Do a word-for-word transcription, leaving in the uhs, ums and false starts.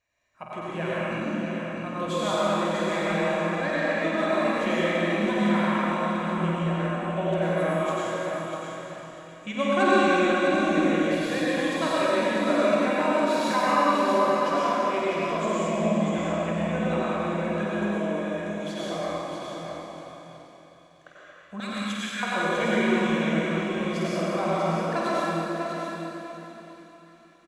A più piani, addossate le scale, e tutta la leggera una camera, un'unica, oltre alla voce. I locali